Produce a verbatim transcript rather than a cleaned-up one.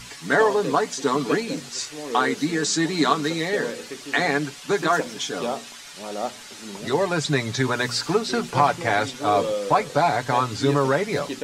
Marilyn Lightstone reads, Idea City on the Air, and The Garden Show. You're listening to an exclusive podcast of Fight Back on Zoomer Radio.